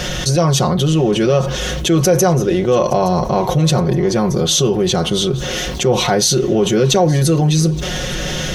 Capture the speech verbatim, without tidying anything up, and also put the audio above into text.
是这样想，就是我觉得就在这样子的一个啊啊、呃呃、空想的一个这样子的社会下，就是就还是我觉得教育这东西是